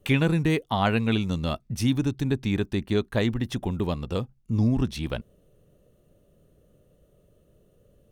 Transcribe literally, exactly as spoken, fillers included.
കിണറിന്റെ ആഴങ്ങളിൽ നിന്ന് ജീവിതത്തിന്റെ തീരത്തേക്ക് കൈപിടിച്ചു കൊണ്ടുവന്നത് നൂറു ജീവൻ